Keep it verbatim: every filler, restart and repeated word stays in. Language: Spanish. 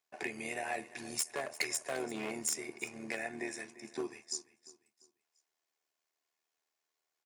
primera alpinista estadounidense en grandes altitudes.